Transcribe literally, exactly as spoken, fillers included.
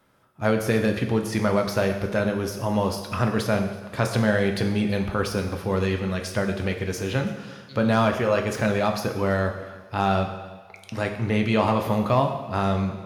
I would say that people would see my website, but then it was almost one hundred percent customary to meet in person before they even like started to make a decision. But now I feel like it's kind of the opposite, where uh, like maybe I'll have a phone call. Um,